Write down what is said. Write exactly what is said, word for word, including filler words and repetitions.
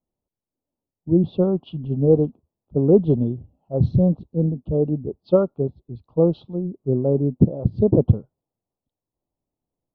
Research in genetic phylogeny has since indicated that Circus is closely related to Accipiter.